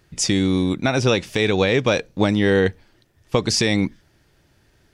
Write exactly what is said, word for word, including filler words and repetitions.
to not necessarily like fade away, but when you're focusing